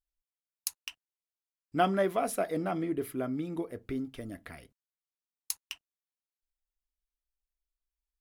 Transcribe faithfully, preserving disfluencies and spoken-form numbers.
Nam Naivasha en nam miyude flamingo e piny Kenya kae.